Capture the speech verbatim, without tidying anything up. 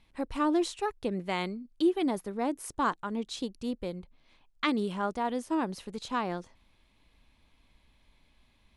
Her pallor struck him then, even as the red spot on her cheek deepened, and he held out his arms for the child.